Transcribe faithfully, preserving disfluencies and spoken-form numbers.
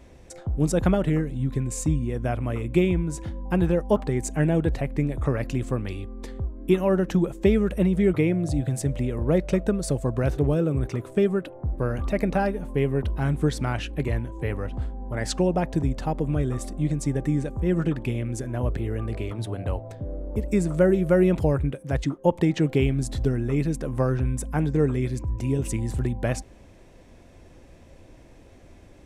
Once I come out here, you can see that my games and their updates are now detecting correctly for me. In order to favorite any of your games, you can simply right click them. So for Breath of the Wild, I'm going to click favorite, for Tekken Tag, favorite, and for Smash, again, favorite. When I scroll back to the top of my list, you can see that these favorited games now appear in the games window. It is very, very important that you update your games to their latest versions and their latest D L Cs for the best